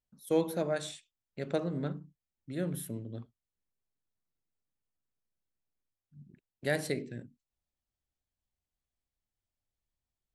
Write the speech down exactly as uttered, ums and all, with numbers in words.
Soğuk savaş yapalım mı? Biliyor musun bunu? Gerçekten.